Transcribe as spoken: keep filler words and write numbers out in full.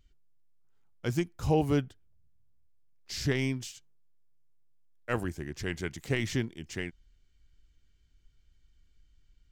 I think COVID changed everything. It changed education. It changed